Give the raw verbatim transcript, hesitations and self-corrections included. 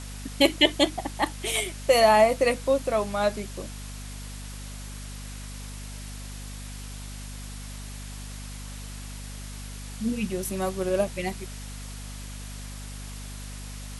Te da estrés postraumático. Uy, yo sí me acuerdo de las penas que...